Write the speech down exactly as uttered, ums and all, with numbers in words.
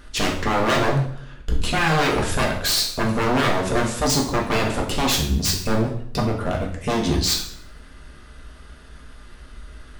Chapter eleven. Pecuniary effects of the love of physical gratifications in democratic ages.